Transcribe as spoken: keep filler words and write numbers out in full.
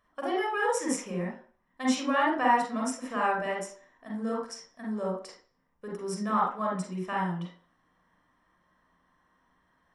Are there no roses here? And she ran about amongst the flower beds and looked and looked, but there was not one to be found.